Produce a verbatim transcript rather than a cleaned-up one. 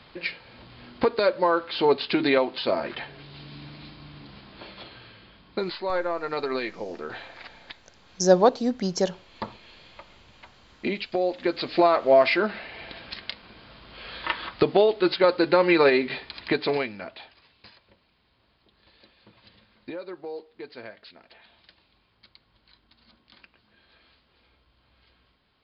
Put that mark so it's to the outside. Then slide on another leg holder. Завод Юпитер. Each bolt gets a flat washer. The bolt that's got the dummy leg gets a wing nut. The other bolt gets a hex nut.